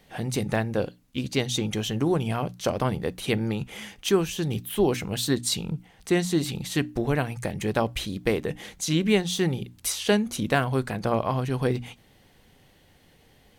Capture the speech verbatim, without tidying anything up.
很简单的一件事情，就是如果你要找到你的天命，就是你做什么事情，这件事情是不会让你感觉到疲惫的，即便是你身体当然会感到哦，就会